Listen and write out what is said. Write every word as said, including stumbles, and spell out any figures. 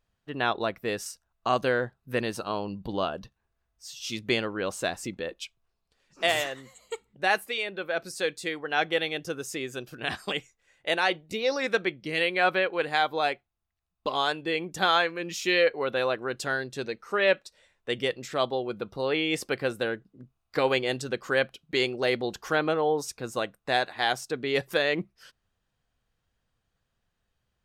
out like this other than his own blood. She's being a real sassy bitch. And that's the end of episode two. We're now getting into the season finale. And ideally the beginning of it would have like bonding time and shit where they like return to the crypt. They get in trouble with the police because they're going into the crypt being labeled criminals, because like that has to be a thing.